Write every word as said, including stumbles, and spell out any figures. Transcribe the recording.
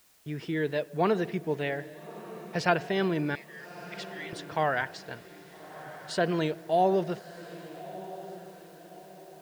You hear that one of the people there has had a family member experience a car accident. Suddenly, all of the